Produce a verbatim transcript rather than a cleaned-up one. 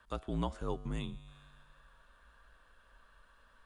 That will not help me.